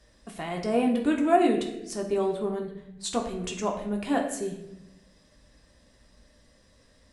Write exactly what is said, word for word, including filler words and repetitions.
"A fair day and a good road," said the old woman, stopping to drop him a curtsy.